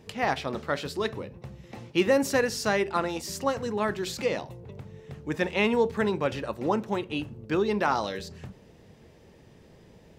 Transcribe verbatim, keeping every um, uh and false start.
cash on the precious liquid. He then set his sight on a slightly larger scale. With an annual printing budget of one point eight billion dollars,